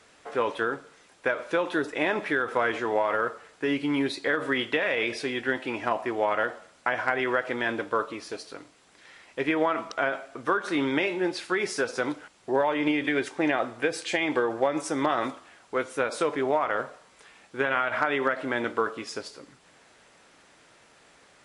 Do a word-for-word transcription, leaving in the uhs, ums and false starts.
filter that filters and purifies your water that you can use every day so you're drinking healthy water, I highly recommend the Berkey system. If you want a virtually maintenance-free system where all you need to do is clean out this chamber once a month with uh, soapy water, then I'd highly recommend the Berkey system.